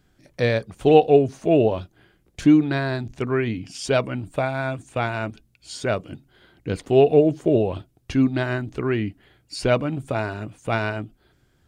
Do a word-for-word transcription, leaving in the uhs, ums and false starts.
at four oh four, two nine three, seven five five seven. That's four oh four, two nine three, seven five five